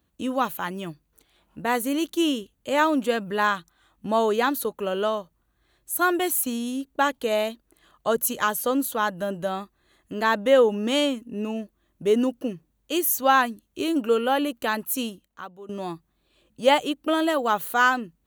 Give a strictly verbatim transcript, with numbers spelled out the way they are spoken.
iwafanyom baziliki eyaunjuebla moyamso klolo sambesi kpake oti asonsua dandan ngabe ome nu benukun isua inglololi kanti abonuan ye ikplonle wafam